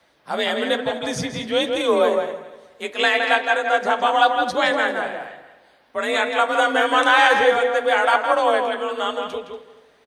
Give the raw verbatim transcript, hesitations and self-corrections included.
હવે એમને પબ્લિસિટી જોઈતી હોય એકલા એકલા કરે તો છાપાવાળા પૂછવાય ના જાય, પણ અહીં આટલા બધા મહેમાન આયા છે વખતે બે આડા પડો એટલે પેલું નાનું છોકરું